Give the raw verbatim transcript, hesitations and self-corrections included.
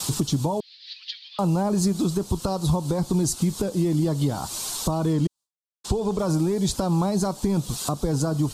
do futebol, análise dos deputados Roberto Mesquita e Eli Aguiar. Para Eli, o povo brasileiro está mais atento, apesar de o